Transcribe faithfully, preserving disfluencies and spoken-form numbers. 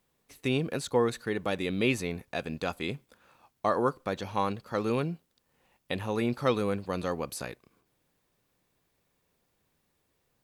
Theme and score was created by the amazing Evan Duffy. Artwork by Jahan Carlewin, and Helene Carlewin runs our website.